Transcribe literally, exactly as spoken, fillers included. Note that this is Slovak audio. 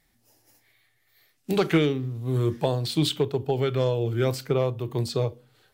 No tak pán Susko to povedal viackrát, dokonca